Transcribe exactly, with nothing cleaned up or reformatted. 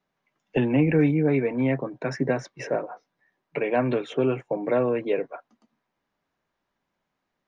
el negro iba y venía con tácitas pisadas, regando el suelo alfombrado de yerba.